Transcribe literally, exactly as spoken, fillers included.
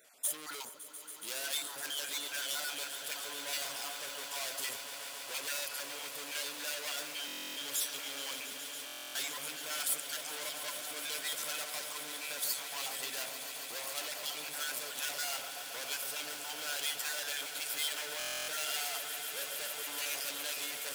رسوله يا أيها الذين آمنوا اتقوا الله حق تقاته ولا تموتن إلا وأنتم مسلمون. أيها الناس اتقوا ربكم الذي خلقكم من نفس واحدة وخلق منها زوجها وبث منهما رجالا كثيرا ونساء واتقوا الله الذي